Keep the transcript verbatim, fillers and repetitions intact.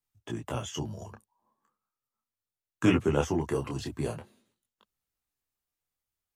Tyi taas sumuun. Kylpylä sulkeutuisi pian.